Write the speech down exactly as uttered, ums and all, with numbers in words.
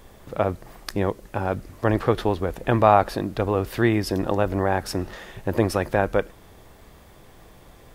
uh, you know, uh, running Pro Tools with M box and double oh threes and eleven racks and, and things like that. But